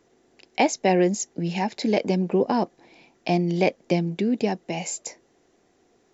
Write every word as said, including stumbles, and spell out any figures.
As parents we have to let them grow up and let them do their best